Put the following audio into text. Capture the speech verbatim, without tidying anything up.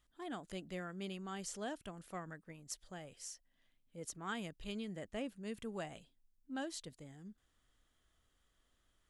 I don't think there are many mice left on Farmer Green's place. It's my opinion that they've moved away, most of them.